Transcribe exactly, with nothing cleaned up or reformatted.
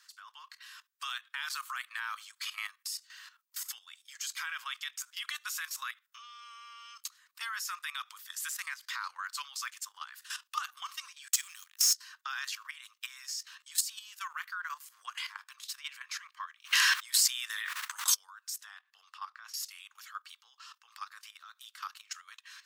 spellbook, but as of right now, you can't fully. You just kind of like get to, you get the sense like, mm, there is something up with this. This thing has power. It's almost like it's alive. But one thing that you do notice uh, as you're reading is you see the record of what happened to the adventuring party. You see that it records that Bompaka stayed with her people, Bompaka the uh, Ikaki druid,